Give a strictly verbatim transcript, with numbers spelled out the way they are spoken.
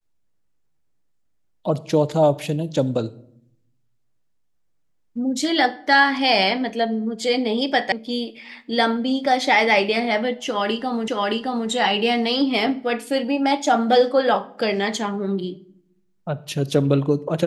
और चौथा ऑप्शन है चंबल। मुझे लगता है, मतलब मुझे नहीं पता कि लंबी का शायद आइडिया है, बट चौड़ी का मुझे चौड़ी का मुझे आइडिया नहीं है, बट फिर भी मैं चंबल को लॉक करना चाहूंगी। अच्छा, चंबल को, अच्छा